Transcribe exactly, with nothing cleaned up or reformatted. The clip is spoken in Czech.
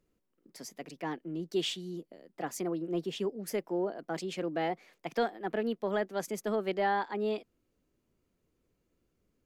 co se tak říká, nejtěžší trasy nebo nejtěžšího úseku Paříž-Roubaix, tak to na první pohled vlastně z toho videa ani